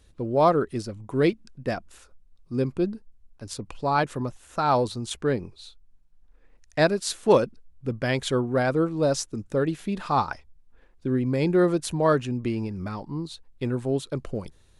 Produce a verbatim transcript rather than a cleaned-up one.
The water is of great depth, limpid, and supplied from a thousand springs. At its foot, the banks are rather less than thirty feet high, the remainder of its margin being in mountains, intervals, and points.